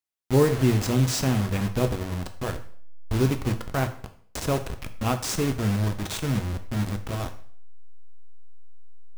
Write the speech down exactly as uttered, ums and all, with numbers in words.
Lord, he is unsound and double in his heart, politically crafty, selfish, not savoring or discerning the things of God.